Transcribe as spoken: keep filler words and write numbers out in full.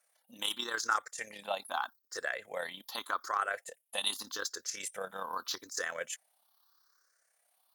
maybe there's an opportunity like that today where you pick a product that isn't just a cheeseburger or a chicken sandwich,